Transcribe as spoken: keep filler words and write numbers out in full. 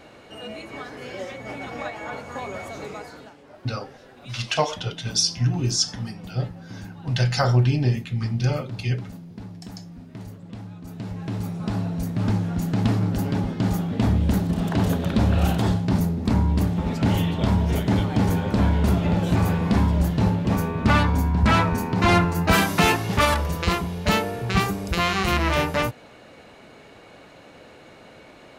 Die Tochter des Louis Gminder und der Caroline Gminder geb.